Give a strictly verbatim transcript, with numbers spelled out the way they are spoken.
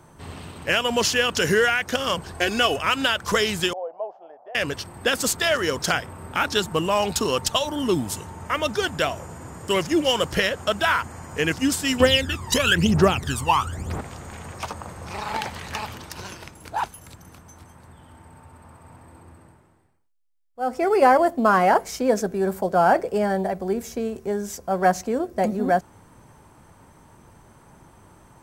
Animal shelter, here I come. And no, I'm not crazy or emotionally damaged. That's a stereotype. I just belong to a total loser. I'm a good dog. So if you want a pet, adopt. And if you see Randy, tell him he dropped his wallet. Well, here we are with Maya. She is a beautiful dog, and I believe she is a rescue that mm-hmm. you rescued.